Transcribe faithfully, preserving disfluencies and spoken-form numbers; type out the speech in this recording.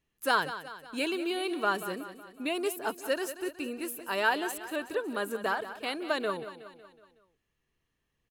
ژَن ییٚلہ میٲنۍ وازن میٲنس افسرس تہٕ تہنٛدس عیالس خٲطرٕ مزٕ دار کھٮ۪ن بنوو۔